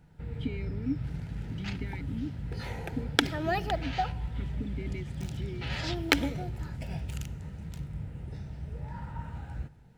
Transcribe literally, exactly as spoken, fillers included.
kerol didaɗi hakkunde lesdi je